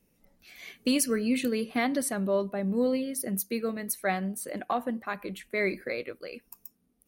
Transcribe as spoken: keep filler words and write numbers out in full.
These were usually hand-assembled by Mooley's and Spiegelman's friends and often packaged very creatively.